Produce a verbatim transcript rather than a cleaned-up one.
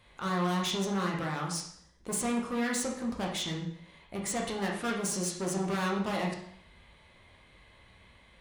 eyelashes and eyebrows, the same clearness of complexion, excepting that Fergus's was embrowned by